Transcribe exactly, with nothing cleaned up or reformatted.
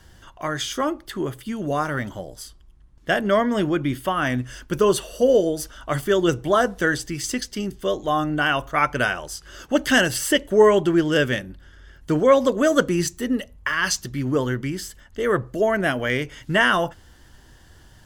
are shrunk to a few watering holes. That normally would be fine, but those holes are filled with bloodthirsty sixteen-foot-long Nile crocodiles. What kind of sick world do we live in? The world of wildebeest didn't ask to be wildebeest. They were born that way. Now,